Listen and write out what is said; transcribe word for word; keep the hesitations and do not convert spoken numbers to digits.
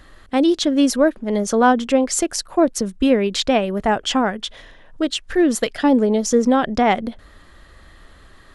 And each of these workmen is allowed to drink six quarts of beer each day without charge, which proves that kindliness is not dead.